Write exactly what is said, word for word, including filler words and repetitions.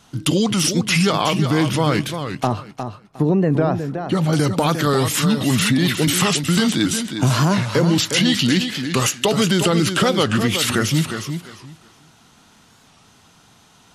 Bedrohtesten Tierarten weltweit. Ach, ach, warum denn das? Ja, weil der Bartgeier flugunfähig und fast blind ist. Aha. Er muss täglich das Doppelte seines Körpergewichts fressen,